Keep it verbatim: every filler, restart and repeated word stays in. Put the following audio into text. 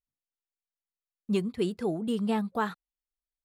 Những thủy thủ đi ngang qua.